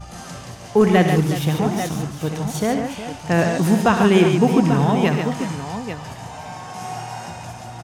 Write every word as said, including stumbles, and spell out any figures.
Au-delà de vos différences potentielles, euh, vous parlez beaucoup de langues.